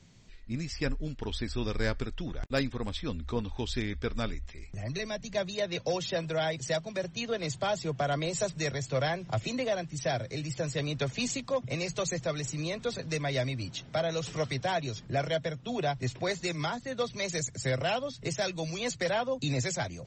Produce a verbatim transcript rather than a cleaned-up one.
inician un proceso de reapertura. La información con José Pernalete. La emblemática vía de Ocean Drive se ha convertido en espacio para mesas de restaurante a fin de garantizar el distanciamiento físico en estos establecimientos de Miami Beach. Para los propietarios, la reapertura, después de más de dos meses cerrados, es algo muy esperado y necesario.